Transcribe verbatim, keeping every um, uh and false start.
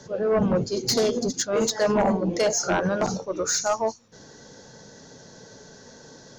uri wo mu gice gicunzwemo umutekano no kurushaho